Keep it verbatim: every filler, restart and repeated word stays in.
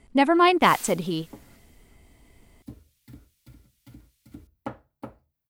"Never mind that," said he.